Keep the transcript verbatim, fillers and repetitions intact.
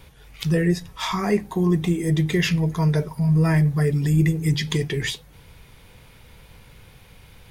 There is high quality educational content online by leading educators.